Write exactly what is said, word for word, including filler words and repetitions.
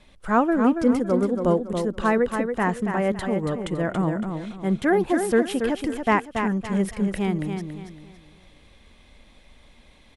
Prowler leaped into the little boat which the pirates had fastened by a tow rope to their own, and during his search he kept his back turned to his companions.